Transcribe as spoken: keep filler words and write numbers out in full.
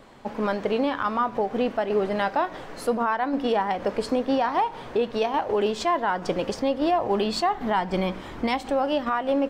मुख्यमंत्री ने अमा पोखरी परियोजना का शुभारंभ किया है। तो किसने किया है? ये किया है उड़ीसा राज्य ने। किसने किया? उड़ीसा राज्य ने। नेक्स्ट होगी हाल ही में